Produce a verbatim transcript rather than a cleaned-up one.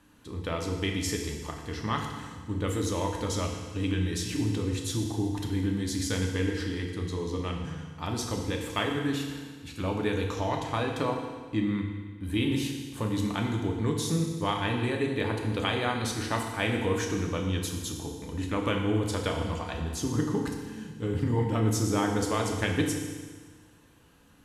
und da so Babysitting praktisch macht und dafür sorgt, dass er regelmäßig Unterricht zuguckt, regelmäßig seine Bälle schlägt und so, sondern alles komplett freiwillig. Ich glaube, der Rekordhalter im wenig von diesem Angebot nutzen war ein Lehrling, der hat in drei Jahren es geschafft, eine Golfstunde bei mir zuzugucken. Und ich glaube, bei Moritz hat er auch noch eine zugeguckt, nur um damit zu sagen, das war also kein Witz.